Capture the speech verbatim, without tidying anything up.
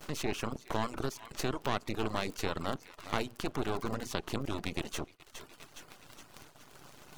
ശേഷം കോൺഗ്രസ് ചെറു പാർട്ടികളുമായി ചേർന്ന് ഐക്യ പുരോഗമന സഖ്യം രൂപീകരിച്ചു.